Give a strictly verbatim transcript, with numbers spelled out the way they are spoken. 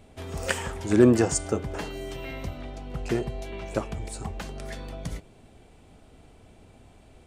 Vous allez me dire stop. Ok, faire comme ça.